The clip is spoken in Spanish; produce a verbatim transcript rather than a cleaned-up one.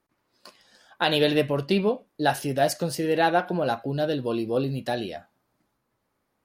A nivel deportivo, la ciudad es considerada como la cuna del voleibol en Italia.